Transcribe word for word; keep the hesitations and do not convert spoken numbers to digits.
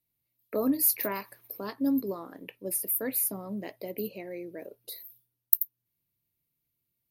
Bonus track "Platinum Blonde" was the first song that Debbie Harry wrote.